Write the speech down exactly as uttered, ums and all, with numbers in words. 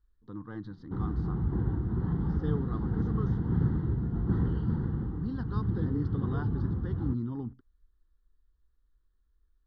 Rangersin kanssa. Seuraava kysymys. Millä kapteenin istulla lähtisit Pekingin olympi...